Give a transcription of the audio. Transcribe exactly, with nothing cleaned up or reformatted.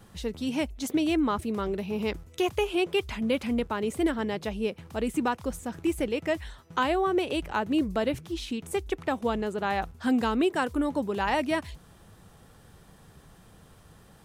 Share की है जिसमें ये माफी मांग रहे हैं। कहते हैं कि ठंडे ठंडे पानी से नहाना चाहिए और इसी बात को सख्ती से लेकर आयोवा में एक आदमी बर्फ की शीट से चिपटा हुआ नजर आया। हंगामी कारकुनों को बुलाया गया